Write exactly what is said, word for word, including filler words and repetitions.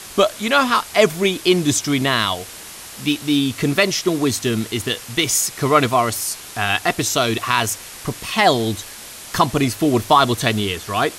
But you know how every industry now, the, the conventional wisdom is that this coronavirus uh, episode has propelled companies forward five or ten years, right?